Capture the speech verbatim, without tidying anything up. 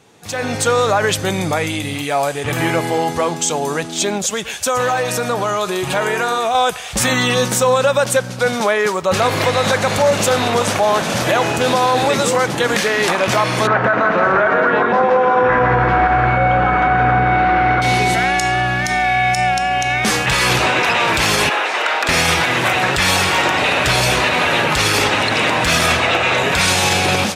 Gentle Irishman, mighty odd, a beautiful brogue, so rich and sweet. To rise in the world he carried a heart. See, it's sort of a tipping way, with a love for the liquor Porton was born. Helped him on with his work every day, hit a drop for the Canada every morning.